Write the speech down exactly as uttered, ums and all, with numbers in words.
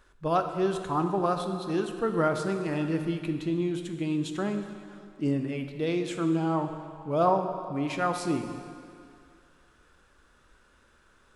But his convalescence is progressing, and if he continues to gain strength in eight days from now, well, we shall see.